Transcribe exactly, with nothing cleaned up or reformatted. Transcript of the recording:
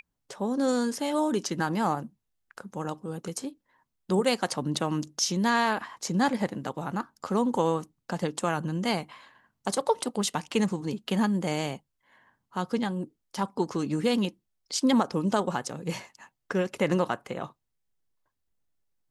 저는 세월이 지나면 그 뭐라고 해야 되지? 노래가 점점 진화, 진화를 해야 된다고 하나? 그런 거가 될 줄 알았는데, 아, 조금 조금씩 바뀌는 부분이 있긴 한데, 아, 그냥 자꾸 그 유행이 십 년만 돈다고 하죠. 예. 그렇게 되는 것 같아요.